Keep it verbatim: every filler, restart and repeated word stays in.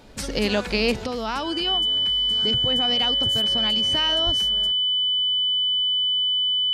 Eh, lo que es todo audio, después va a haber autos personalizados.